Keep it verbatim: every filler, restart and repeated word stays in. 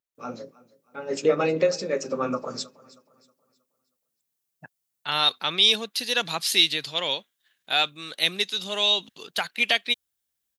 আমার ইন্টারেস্টিং আছে তোমার লক্ষণ। আমি হচ্ছে যেটা ভাবছি যে ধরো এমনিতে ধরো চাকরি টাকরি